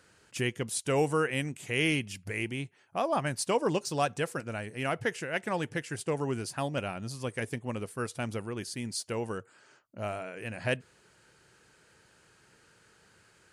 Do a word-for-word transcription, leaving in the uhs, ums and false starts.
Jacob Stover in Cage, baby. Oh, wow, man, Stover looks a lot different than I, you know, I picture, I can only picture Stover with his helmet on. This is like, I think one of the first times I've really seen Stover uh, in a head.